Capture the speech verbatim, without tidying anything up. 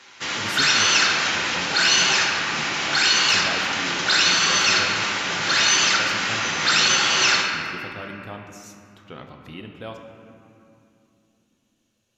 Verteidigen kann. Das tut dann einfach weh in den Playoffs.